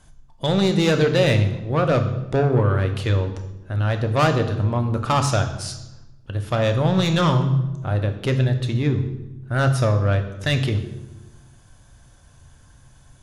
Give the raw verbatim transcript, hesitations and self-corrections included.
Only the other day, what a boar I killed, and I divided it among the Cossacks. But if I had only known, I'd have given it to you. That's all right, thank you.